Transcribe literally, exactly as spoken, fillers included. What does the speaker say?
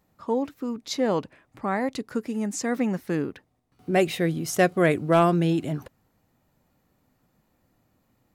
cold food chilled prior to cooking and serving the food. Make sure you separate raw meat and